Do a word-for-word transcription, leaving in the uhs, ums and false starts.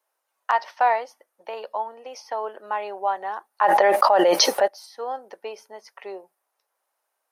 At first, they only sold marijuana at their college, but soon the business grew.